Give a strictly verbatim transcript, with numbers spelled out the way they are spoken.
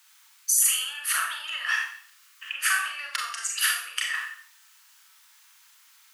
Sim, família. Em família, todas em família.